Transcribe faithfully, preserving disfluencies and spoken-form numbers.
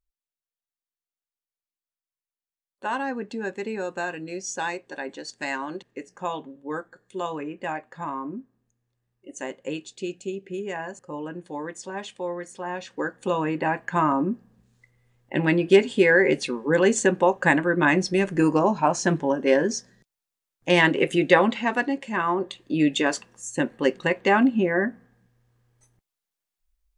Thought I would do a video about a new site that I just found. It's called workflowy dot com. It's at H T T P S colon forward slash forward slash workflowy dot com. And when you get here, it's really simple. Kind of reminds me of Google, how simple it is. And if you don't have an account, you just simply click down here.